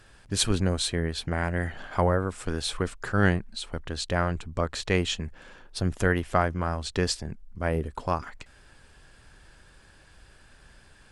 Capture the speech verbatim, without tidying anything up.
This was no serious matter. However, for the swift current swept us down to Buck Station, some thirty-five miles distant, by eight o'clock.